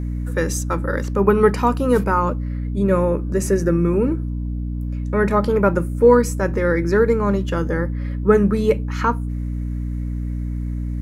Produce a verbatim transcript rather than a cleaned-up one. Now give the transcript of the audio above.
surface of Earth. But when we're talking about, you know, this is the moon, and we're talking about the force that they're exerting on each other, when we have